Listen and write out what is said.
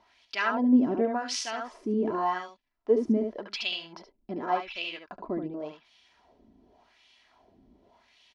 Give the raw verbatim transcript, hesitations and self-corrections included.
Down in the uttermost South Sea Isle, this myth obtained, and I paid accordingly.